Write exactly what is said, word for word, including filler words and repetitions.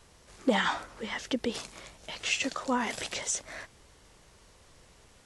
Now, we have to be extra quiet because